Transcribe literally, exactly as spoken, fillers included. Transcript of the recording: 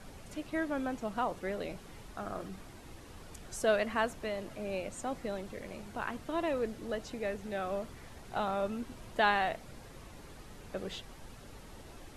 take care of my mental health, really. Um, so it has been a self-healing journey, but I thought I would let you guys know um, that I wish